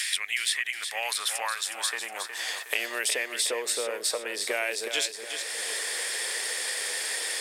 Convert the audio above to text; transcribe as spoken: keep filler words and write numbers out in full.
When he was hitting the balls as far as he was hitting them. And you remember Sammy Sosa and some of these guys that just...